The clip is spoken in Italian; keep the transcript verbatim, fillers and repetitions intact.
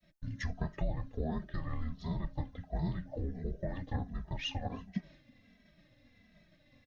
Il giocatore può anche realizzare particolari combo con entrambi i personaggi.